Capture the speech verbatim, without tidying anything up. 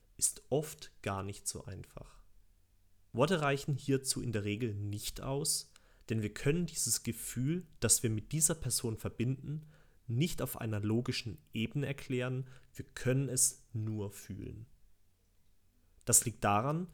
ist oft gar nicht so einfach. Worte reichen hierzu in der Regel nicht aus, denn wir können dieses Gefühl, das wir mit dieser Person verbinden, nicht auf einer logischen Ebene erklären, wir können es nur fühlen. Das liegt daran,